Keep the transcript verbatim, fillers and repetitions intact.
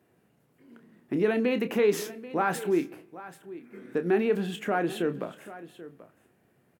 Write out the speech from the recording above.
And yet I made the case last week that many of us try to serve both.